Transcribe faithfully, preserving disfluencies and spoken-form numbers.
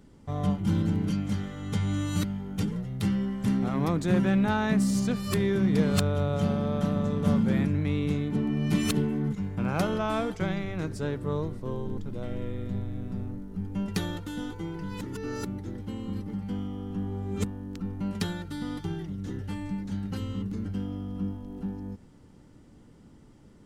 Won't it be nice to feel you loving me? And hello train, it's April Fool today.